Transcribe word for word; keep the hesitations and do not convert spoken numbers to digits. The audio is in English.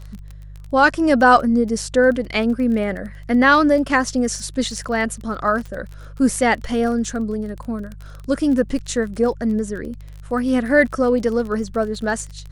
walking about in a disturbed and angry manner, and now and then casting a suspicious glance upon Arthur, who sat pale and trembling in a corner, looking the picture of guilt and misery, for he had heard Chloe deliver his brother's message,